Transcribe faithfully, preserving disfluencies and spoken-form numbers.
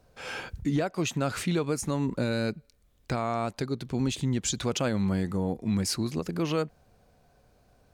Jakoś na chwilę obecną e, ta, tego typu myśli nie przytłaczają mojego umysłu, dlatego że